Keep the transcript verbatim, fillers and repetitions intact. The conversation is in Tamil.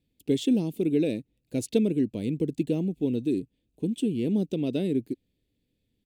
ஸ்பெஷல் ஆஃபர்களை கஸ்டமர்கள் பயன்படுத்திக்காம போனது கொஞ்சம் ஏமாத்தமா தான் இருக்கு.